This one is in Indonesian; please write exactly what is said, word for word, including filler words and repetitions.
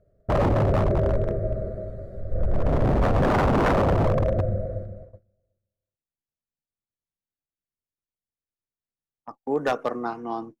Aku udah pernah nonton